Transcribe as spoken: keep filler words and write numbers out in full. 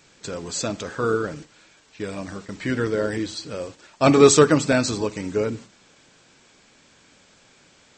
uh, was sent to her, and she had it on her computer there. He's, uh, under the circumstances, looking good.